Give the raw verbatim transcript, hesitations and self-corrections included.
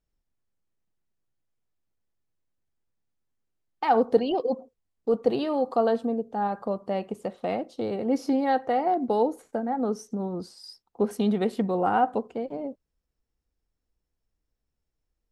É, o trio, o, o trio, o Colégio Militar, Coltec e Cefet, eles tinham até bolsa, né, nos, nos cursinhos de vestibular, porque